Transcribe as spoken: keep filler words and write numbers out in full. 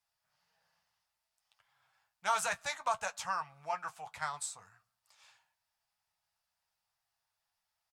Now, as I think about that term, wonderful counselor,